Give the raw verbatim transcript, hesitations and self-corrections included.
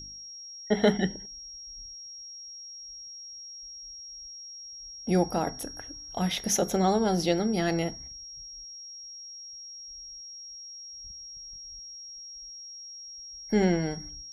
Yok artık. Aşkı satın alamaz canım yani. Hmm.